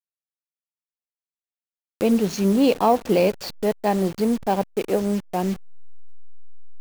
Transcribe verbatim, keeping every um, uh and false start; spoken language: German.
Wenn du sie nie auflädst, wird deine SIM-Karte irgendwann